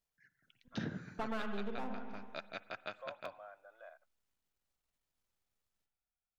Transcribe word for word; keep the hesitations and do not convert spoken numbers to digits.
ประมาณนี้หรือเปล่าก็ประมาณนั้นแหละ